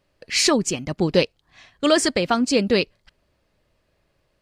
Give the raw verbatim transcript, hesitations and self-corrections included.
受减的部队。俄罗斯北方舰队